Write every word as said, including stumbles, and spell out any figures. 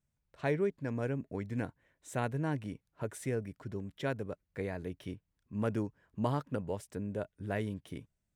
ꯊꯥꯏꯔꯣꯏꯗꯅ ꯃꯔꯝ ꯑꯣꯏꯗꯨꯅ ꯁꯥꯙꯅꯥꯒꯤ ꯍꯛꯁꯦꯜꯒꯤ ꯈꯨꯗꯣꯡꯆꯥꯗꯕ ꯀꯌꯥ ꯂꯩꯈꯤ, ꯃꯗꯨ ꯃꯍꯥꯛꯅ ꯕꯣꯁꯇꯟꯗ ꯂꯥꯌꯦꯡꯈꯤ꯫